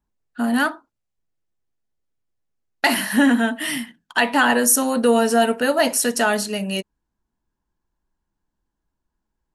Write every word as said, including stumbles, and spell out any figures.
है ना। अठारह सौ, दो हजार रुपये वो एक्स्ट्रा चार्ज लेंगे।